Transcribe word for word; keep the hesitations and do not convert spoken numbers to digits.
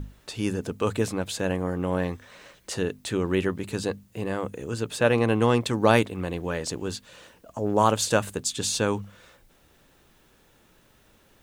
to you that the book isn't upsetting or annoying to, to a reader, because it, you know, it was upsetting and annoying to write in many ways. It was a lot of stuff that's just so